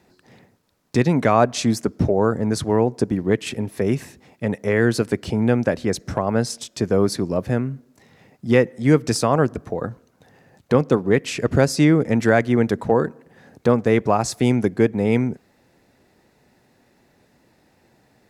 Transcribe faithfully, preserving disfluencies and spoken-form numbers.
Didn't God choose the poor in this world to be rich in faith and heirs of the kingdom that he has promised to those who love him? Yet you have dishonored the poor. Don't the rich oppress you and drag you into court? Don't they blaspheme the good name